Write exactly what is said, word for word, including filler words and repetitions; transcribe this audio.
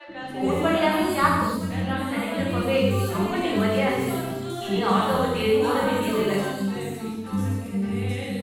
ஒரு வழியாக யார் புஷ் பண்ணிடுறாங்கன்னு நெனைக்கிறப்பவே ரொம்ப நிம்மதியா இருக்கு. இனி ஆட்டோவ தேடி ஓட வேண்டியதில்ல.